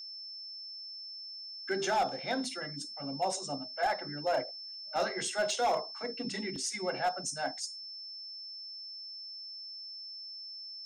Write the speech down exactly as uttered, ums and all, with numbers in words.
Good job. The hamstrings are the muscles on the back of your leg. Now that you're stretched out, click continue to see what happens next.